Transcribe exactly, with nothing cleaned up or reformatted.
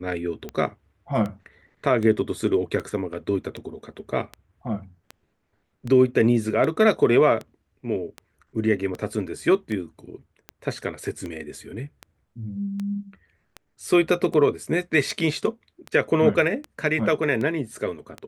内容とか、はい。ターゲットとするお客様がどういったところかとか、はい。どういったニーズがあるから、これはもう売り上げも立つんですよっていう、こう、確かな説明ですよね。うん。そういったところですね。で、資金使途。じゃあ、このおはい。金、借りはい。たお金は何に使うのかと。